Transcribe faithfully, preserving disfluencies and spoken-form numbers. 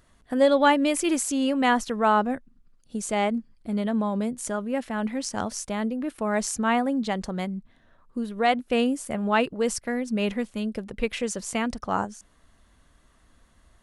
"A little white missy to see you, Master Robert," he said, and in a moment Sylvia found herself standing before a smiling gentleman, whose red face and white whiskers made her think of the pictures of Santa Claus.